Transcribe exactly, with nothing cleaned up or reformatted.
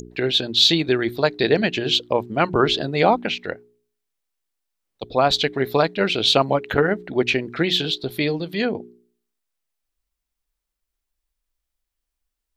and see the reflected images of members in the orchestra. The plastic reflectors are somewhat curved, which increases the field of view.